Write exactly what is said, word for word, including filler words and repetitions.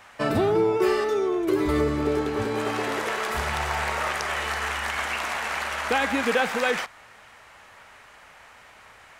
Thank you, the Desperation.